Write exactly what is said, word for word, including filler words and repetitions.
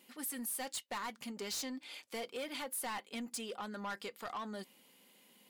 It was in such bad condition that it had sat empty on the market for almost